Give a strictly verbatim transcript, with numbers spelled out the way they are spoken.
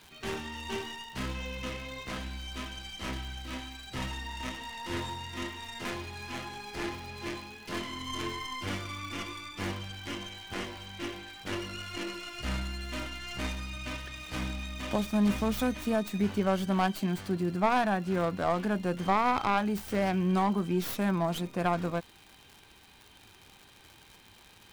Poštovani slušalci, ja ću biti vaš domaćin u studiju dva, Radio Beograda dva, ali se mnogo više možete radovati